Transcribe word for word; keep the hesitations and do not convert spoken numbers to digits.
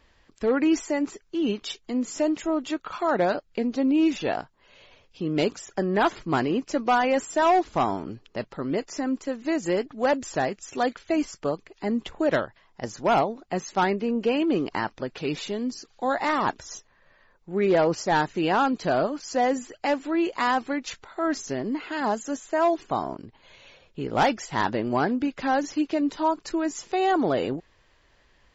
thirty cents each in central Jakarta, Indonesia. He makes enough money to buy a cell phone that permits him to visit websites like Facebook and Twitter, as well as finding gaming applications or apps. Rio Safianto says every average person has a cell phone. He likes having one because he can talk to his family.